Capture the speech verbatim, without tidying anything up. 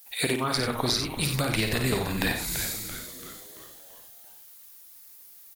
e rimasero così in balia delle onde.